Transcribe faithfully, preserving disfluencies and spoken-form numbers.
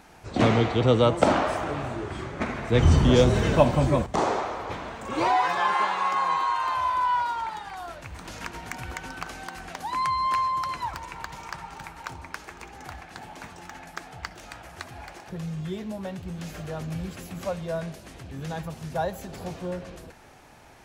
Schnell mit, dritter Satz. sechs vier. Komm, komm, komm. Wir können jeden Moment genießen, wir haben nichts zu verlieren. Wir sind einfach die geilste Truppe.